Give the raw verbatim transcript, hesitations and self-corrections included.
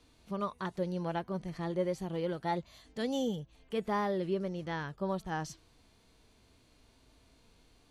A Toñi Mora, concejal de Desarrollo Local. Toñi, ¿qué tal? Bienvenida, ¿cómo estás?